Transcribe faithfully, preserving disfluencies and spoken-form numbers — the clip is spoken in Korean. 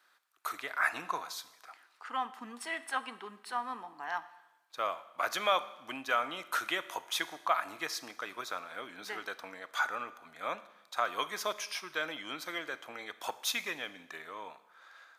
그게 아닌 것 같습니다. 그럼 본질적인 논점은 뭔가요? 자, 마지막 문장이 그게 법치국가 아니겠습니까? 이거잖아요. 윤석열 네. 대통령의 발언을 보면. 자, 여기서 추출되는 윤석열 대통령의 법치 개념인데요.